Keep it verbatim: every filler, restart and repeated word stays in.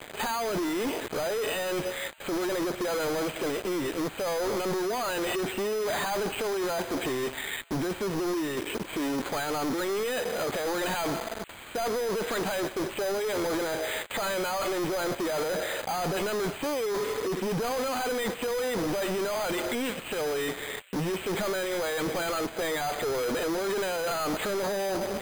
palate, right? And so we're going to get together and we're just going to eat. And so, number one, if you have a chili recipe, this is the week to plan on bringing it. Okay, we're going to have several different types of chili, and we're going to try them out and enjoy them together. Uh, but number two, if you don't know how to make chili, but you know how to eat chili, you should come anyway and plan on staying afterward. And we're going to um, turn the whole